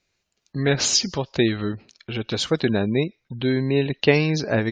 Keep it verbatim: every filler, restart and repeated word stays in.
Merci pour tes vœux. Je te souhaite une année deux mille quinze avec